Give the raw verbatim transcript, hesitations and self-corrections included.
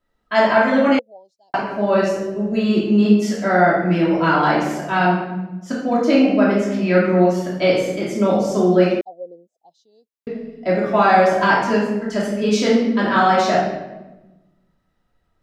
And I really want to acknowledge that because we need our male allies. Um, supporting women's career growth, it's, it's not solely a women's issue. It requires active participation and allyship.